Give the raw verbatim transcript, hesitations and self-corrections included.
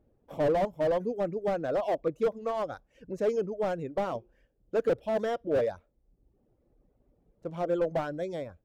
ขอร้องขอร้องทุกวันทุกวันอ่ะแล้วออกไปเที่ยวข้างนอกอ่ะมึงใช้เงินทุกวันเห็นเปล่าแล้วเกิดพ่อแม่ป่วยอ่ะจะพาไปโรงพยาบาลได้ไงอ่ะ